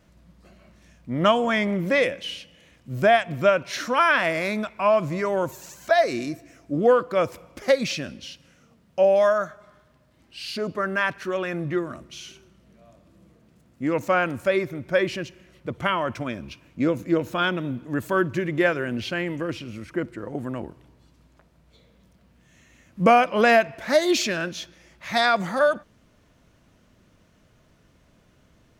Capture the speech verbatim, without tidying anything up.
Knowing this, that the trying of your faith worketh patience or supernatural endurance. You'll find faith and patience, the power twins. You'll, you'll find them referred to together in the same verses of Scripture over and over. But let patience have her